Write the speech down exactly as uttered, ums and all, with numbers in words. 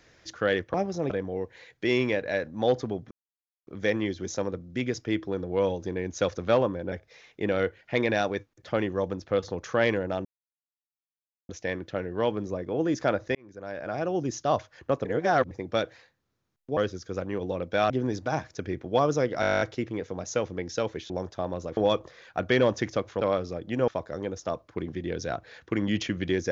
creative. I wasn't anymore being at, at multiple venues with some of the biggest people in the world, you know, in self-development, like, you know, hanging out with Tony Robbins' personal trainer and understanding Tony Robbins, like all these kind of things. And I, and I had all this stuff, not that I knew everything, but what is because I knew a lot about giving this back to people. Why was I uh, keeping it for myself and being selfish a long time? I was like, what? I'd been on TikTok for, I was like, you know, fuck, I'm going to start putting videos out, putting YouTube videos out.